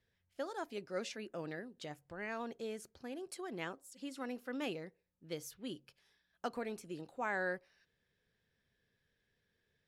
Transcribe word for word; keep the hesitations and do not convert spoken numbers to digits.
Philadelphia grocery owner Jeff Brown is planning to announce he's running for mayor this week. According to the Inquirer,